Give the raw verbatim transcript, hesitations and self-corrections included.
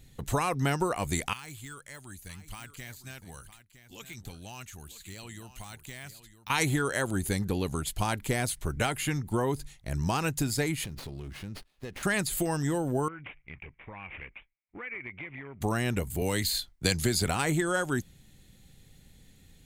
A proud member of the I Hear Everything Podcast Network. Looking to launch or scale your podcast? I Hear Everything delivers podcast production, growth, and monetization solutions that transform your words into profit. Ready to give your brand a voice? Then visit I Hear Everything.